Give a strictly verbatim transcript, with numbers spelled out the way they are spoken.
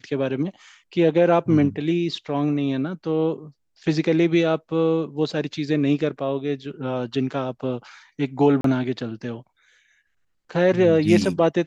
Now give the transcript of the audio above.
के बारे में कि अगर आप मेंटली स्ट्रांग नहीं है ना तो फिजिकली भी आप वो सारी चीजें नहीं कर पाओगे जो जिनका आप एक गोल बना के चलते हो। खैर ये सब बातें